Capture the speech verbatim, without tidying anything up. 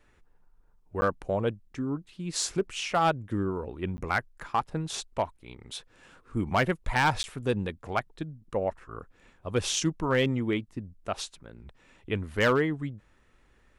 whereupon a dirty, slipshod girl in black cotton stockings, who might have passed for the neglected daughter of a superannuated dustman in very re-